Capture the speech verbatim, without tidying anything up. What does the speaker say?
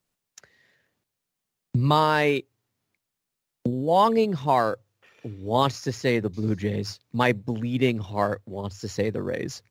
My longing heart wants to say the Blue Jays. My bleeding heart wants to say the Rays.